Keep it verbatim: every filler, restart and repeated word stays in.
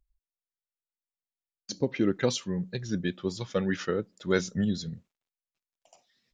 This popular classroom exhibit was often referred to as a museum.